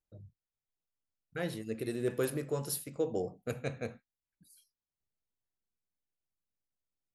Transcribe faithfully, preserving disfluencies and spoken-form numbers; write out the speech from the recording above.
Imagina, querido, e depois me conta se ficou boa.